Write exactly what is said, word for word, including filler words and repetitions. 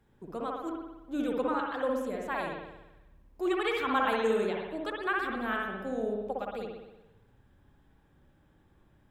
อยู่ก็มาพูดอยู่ๆก็มาอารมณ์เสียใส่กูยังไม่ได้ทำอะไรเลยอ่ะกูก็นั่งทำงานของกูปกติ